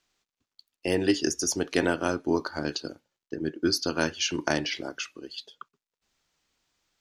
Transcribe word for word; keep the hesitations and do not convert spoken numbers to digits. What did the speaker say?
Ähnlich ist es mit General Burkhalter, der mit österreichischem Einschlag spricht.